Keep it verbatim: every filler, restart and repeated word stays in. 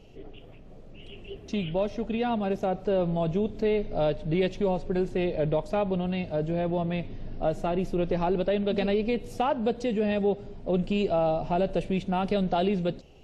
ठीक, बहुत शुक्रिया। हमारे साथ मौजूद थे डीएचक्यू हॉस्पिटल से डॉक्टर साहब, उन्होंने जो है वो हमें सारी सूरत हाल बताई। उनका कहना है कि सात बच्चे जो हैं वो उनकी हालत तशवीशनाक है, उनतालीस बच्चे